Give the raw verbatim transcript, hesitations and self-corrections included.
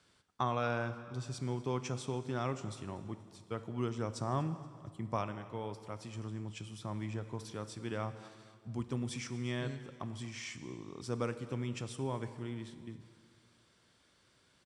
ale zase jsme u toho času a ty náročnosti. No. Buď si to jako budeš dělat sám a tím pádem jako ztrácíš hrozně moc času, sám víš, jako střídat si videa, buď to musíš umět hmm. a musíš, zabere ti to méně času a ve chvíli, kdy, kdy